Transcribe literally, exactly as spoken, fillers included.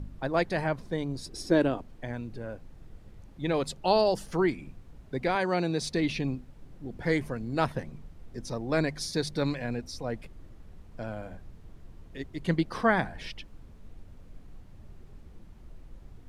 I like to have things set up, and, uh, you know, it's all free. The guy running this station will pay for nothing. It's a Linux system, and it's like, uh, it, it can be crashed.